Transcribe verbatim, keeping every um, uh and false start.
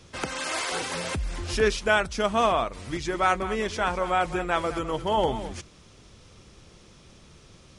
شش در چهار ویژه برنامه شهرآورد نود و نه.